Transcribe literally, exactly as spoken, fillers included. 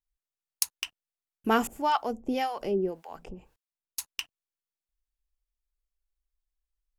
Mafua odhiewo ei oboke